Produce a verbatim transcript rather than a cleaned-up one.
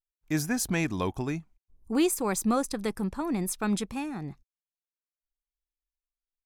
Is this made locally? We source most of the components from Japan.